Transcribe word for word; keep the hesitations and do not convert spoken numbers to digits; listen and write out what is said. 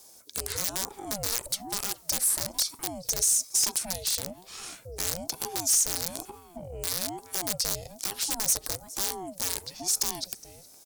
Now that we are different in this situation, and I will say no energy actually was a good thing that he stayed.